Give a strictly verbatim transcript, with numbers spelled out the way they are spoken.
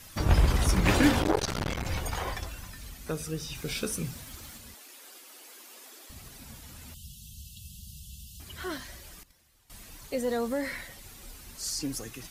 Hast du Mittel? Das ist richtig beschissen. Is it over? Seems like it.